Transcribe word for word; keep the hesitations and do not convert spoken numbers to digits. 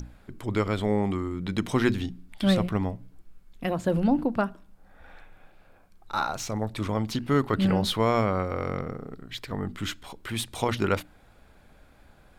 pour des raisons de, de, de projet de vie, tout oui. simplement. Alors, ça vous manque ou pas ? Ah, ça manque toujours un petit peu, quoi qu'il mmh. en soit. Euh, j'étais quand même plus, plus proche de la